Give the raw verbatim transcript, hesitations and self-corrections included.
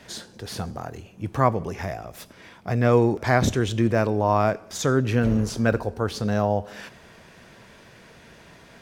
to somebody. You probably have. I know pastors do that a lot, surgeons, medical personnel.